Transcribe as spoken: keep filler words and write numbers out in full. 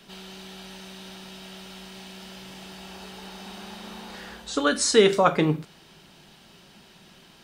So let's see if I can